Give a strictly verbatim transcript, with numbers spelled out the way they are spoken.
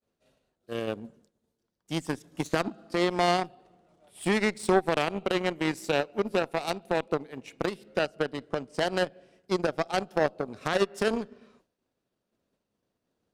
ähm, dieses Gesamtthema zügig so voranbringen, wie es äh, unserer Verantwortung entspricht, dass wir die Konzerne in der Verantwortung halten